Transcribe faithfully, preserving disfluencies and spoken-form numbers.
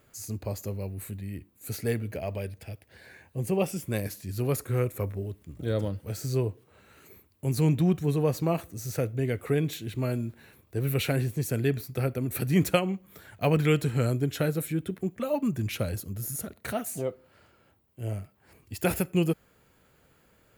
dass es ein Pastor war, wofür die fürs Label gearbeitet hat. Und sowas ist nasty, sowas gehört verboten. Ja, Mann. Weißt du so? Und so ein Dude, wo sowas macht, es ist halt mega cringe. Ich meine, der wird wahrscheinlich jetzt nicht seinen Lebensunterhalt damit verdient haben, aber die Leute hören den Scheiß auf YouTube und glauben den Scheiß. Und das ist halt krass. Ja. Ja. Ich dachte halt nur, dass